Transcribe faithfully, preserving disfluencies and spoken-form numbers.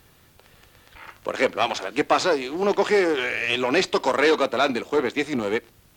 Por ejemplo, vamos a ver, ¿qué pasa? Uno coge el honesto Correo Catalán del jueves diecinueve